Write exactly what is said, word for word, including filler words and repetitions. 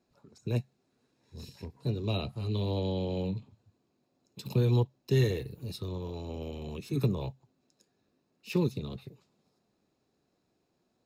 ですね。なんでまあ、あのー、これもって、その、皮膚の表記の